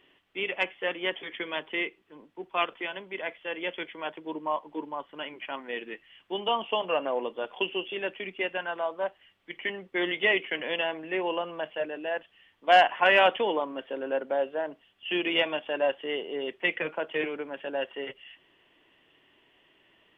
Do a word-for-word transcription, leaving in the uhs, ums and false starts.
bir əksəriyyət hökuməti, bu partiyanın bir əksəriyyət hökuməti qurma, qurmasına imkan verdi. Bundan sonra nə olacaq? Xüsusilə Türkiyədən əlavə bütün bölgə üçün önəmli olan məsələlər və həyati olan məsələlər, bəzən Suriyə məsələsi, P K K terörü məsələsi,